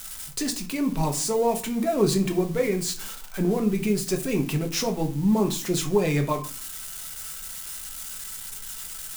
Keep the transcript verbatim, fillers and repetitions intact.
Artistic impulse so often goes into abeyance, and one begins to think in a troubled, monstrous way about